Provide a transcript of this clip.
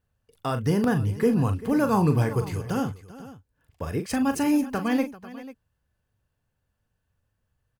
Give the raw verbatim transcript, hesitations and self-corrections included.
अध्ययनमा निकै मन पो लगाउनु भएको थियो त। परीक्षामा चाहिँ तपाईले